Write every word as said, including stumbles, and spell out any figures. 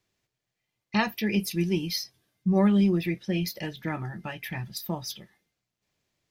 After its release, Morley was replaced as drummer by Travis Foster.